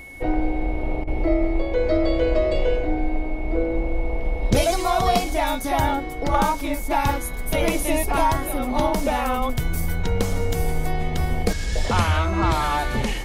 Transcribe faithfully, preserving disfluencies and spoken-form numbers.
Making my way downtown, walking fast, faces past, I'm homebound. I'm hot.